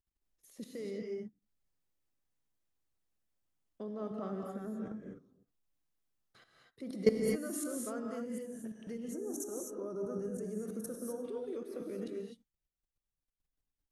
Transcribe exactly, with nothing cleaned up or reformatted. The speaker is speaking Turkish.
Şeyi ondan tahmin etmem. Peki denizi nasıl? Ben deniz denizi nasıl? Bu arada denize girme fırsatın oldu mu yoksa böyle